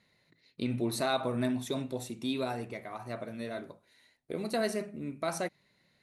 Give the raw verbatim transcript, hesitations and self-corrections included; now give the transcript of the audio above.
impulsada por una emoción positiva de que acabas de aprender algo. Pero muchas veces mm, pasa